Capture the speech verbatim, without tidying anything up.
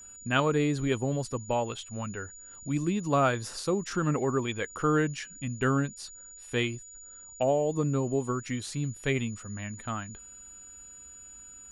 Nowadays, we have almost abolished wonder. We lead lives so trim and orderly that courage, endurance, faith, all the noble virtues seem fading from mankind.